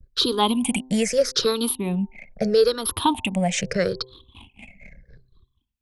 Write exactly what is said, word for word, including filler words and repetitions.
She led him to the easiest chair in his room and made him as comfortable as she could.